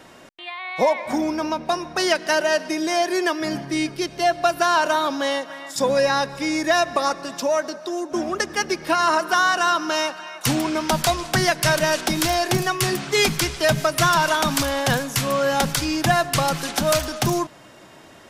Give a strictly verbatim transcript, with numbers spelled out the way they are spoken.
हो खून में पंप ये करे दिलेरी न मिलती किते बाजारा में, सोया की रे बात छोड़ तू ढूंढ के दिखा हजारा में। खून में पंप ये करे दिलेरी न मिलती किते बाजारा में, सोया की रे बात छोड़ तू